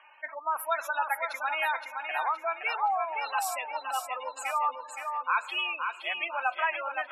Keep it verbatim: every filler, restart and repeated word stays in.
Con más fuerza el ataque Chimanía, grabando en vivo la segunda producción aquí en vivo en la playa.